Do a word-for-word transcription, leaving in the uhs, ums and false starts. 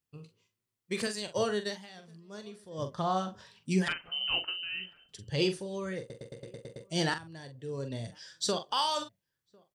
Because in order to have money for a car, you have to pay for it, and I'm not doing that. So all